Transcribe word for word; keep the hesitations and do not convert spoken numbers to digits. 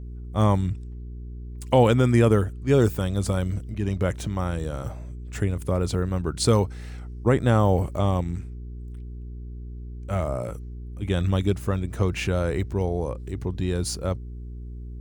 Um, oh, and then the other the other thing, as I'm getting back to my uh, train of thought as I remembered. So right now, um, uh, again, my good friend and coach uh, April uh, April Diaz uh,